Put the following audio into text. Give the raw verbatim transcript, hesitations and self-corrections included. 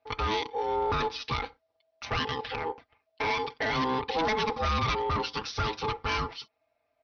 a monster training camp. And um, who am I excited about